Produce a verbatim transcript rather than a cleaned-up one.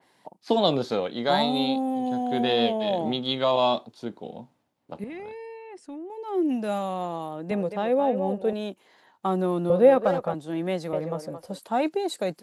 そうなんですよ。意あ外に逆で、あ。右側通行だったえので。え、そうなんだ。でも台湾はほんとに、あの、のどやかな感じのイメージがありますよね。私台北しか行って